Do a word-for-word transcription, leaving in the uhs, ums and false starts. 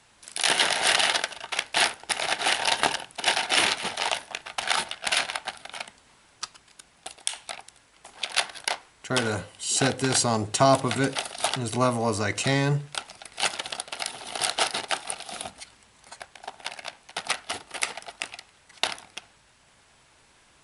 Try to set this on top of it as level as I can.